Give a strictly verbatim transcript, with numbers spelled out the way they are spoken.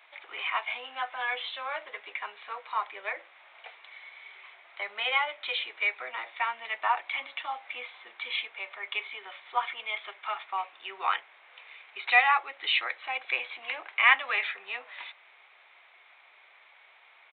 we have hanging up in our store that have become so popular. They're made out of tissue paper, and I've found that about ten to twelve pieces of tissue paper gives you the fluffiness of puffball you want. You start out with the short side facing you and away from you.